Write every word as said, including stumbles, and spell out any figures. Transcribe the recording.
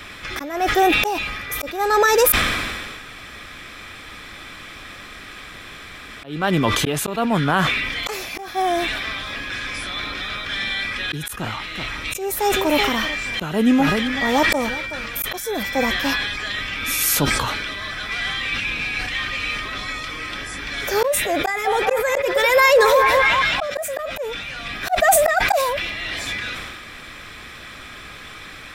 かなめくんって素敵な名前です。今にも消えそうだもんな。いつから？小さい頃から。誰にも？親と少しの人だけ。そっか。どうして誰も気づいてくれないの？私だって私だって